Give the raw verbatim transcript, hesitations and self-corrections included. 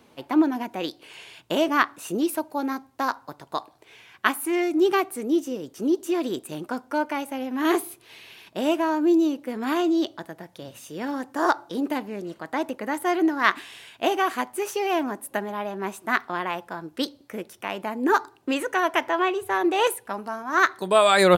いた物語、映画死に損なった男、明日にがつにじゅういちにちより全国公開されます。映画を見に行く前にお届けしようとインタビューに答えてくださるのは、映画初主演を務められましたお笑いコンビ空気階段の水川かたまりさんです。こんばんは。こんばんは。よろ